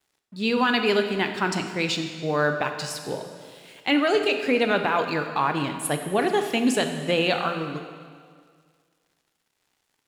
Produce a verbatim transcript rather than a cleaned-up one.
You want to be looking at content creation for back to school and really get creative about your audience. Like, what are the things that they are